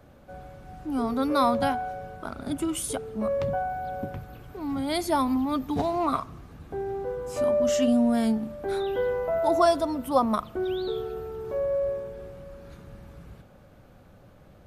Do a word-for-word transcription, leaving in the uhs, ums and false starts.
鸟的脑袋本来就小嘛，我没想那么多嘛。要不是因为你，我会这么做吗？